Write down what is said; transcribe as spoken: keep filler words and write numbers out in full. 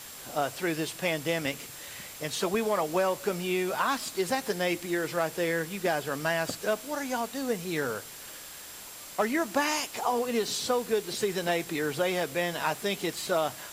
uh, through this pandemic. And so we want to welcome you. I, is that the Napiers right there? You guys are masked up. What are y'all doing here? Are you back? Oh, it is so good to see the Napiers. They have been, I think it's uh,